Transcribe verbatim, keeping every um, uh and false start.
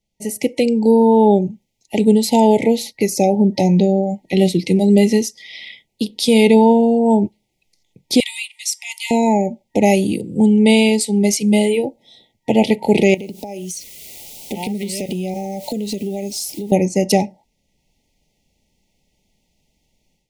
Es que tengo algunos ahorros que he estado juntando en los últimos meses y quiero, quiero irme a España por ahí un mes, un mes y medio para recorrer el país, porque Ah, me mira. gustaría conocer lugares, lugares de allá.